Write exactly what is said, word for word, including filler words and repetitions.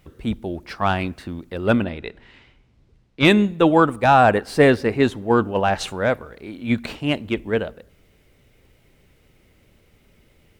people trying to eliminate it. In the Word of God, it says that His Word will last forever. You can't get rid of it.